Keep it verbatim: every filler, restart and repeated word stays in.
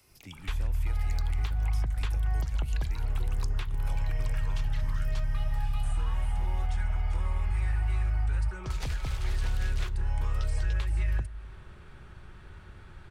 die u zelf veertien jaar geleden had, die dat ook hebben gekregen door het kan te doen.